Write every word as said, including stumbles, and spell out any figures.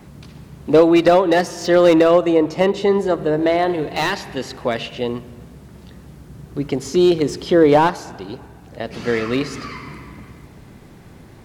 Though we don't necessarily know the intentions of the man who asked this question, we can see his curiosity, at the very least.